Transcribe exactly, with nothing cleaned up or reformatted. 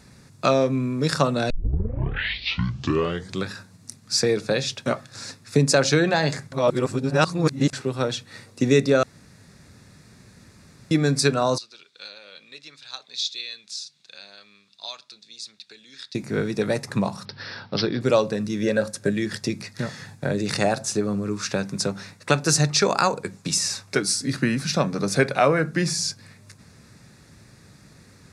Ähm, ich kann eigentlich sehr fest. Ja. Ich finde es auch schön, eigentlich, worauf du nachher gesprochen hast, die wird ja dimensional oder äh, nicht im Verhältnis stehend ähm, Art und Weise mit Beleuchtung äh, wieder wettgemacht. Also überall dann die Weihnachtsbeleuchtung, ja. äh, die Kerzen, die man aufstellt und so. Ich glaube, das hat schon auch etwas. Das, ich bin einverstanden. Das hat auch etwas.